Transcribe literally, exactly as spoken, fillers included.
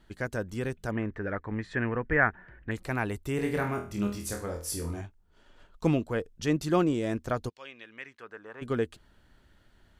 pubblicata direttamente dalla Commissione Europea nel canale Telegram di Notizia Colazione. Comunque, Gentiloni è entrato poi nel merito delle regole che